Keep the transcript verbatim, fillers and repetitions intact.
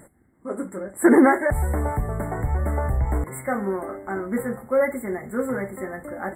わざとだ。それなんかしかもあの別にここだけじゃない、ゾゾだけじゃなく、あ